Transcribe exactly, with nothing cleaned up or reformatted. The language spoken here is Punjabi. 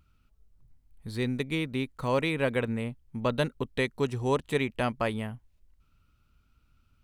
ਜ਼ਿੰਦਗੀ ਦੀ ਖਹੁਰੀ ਰਗੜ ਨੇ ਬਦਨ ਉਤੇ ਕੁਝ ਹੋਰ ਝਰੀਟਾਂ ਪਾਈਆਂ.